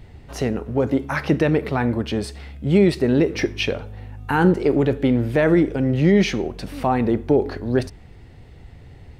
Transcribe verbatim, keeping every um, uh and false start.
Latin were the academic languages used in literature, and it would have been very unusual to find a book written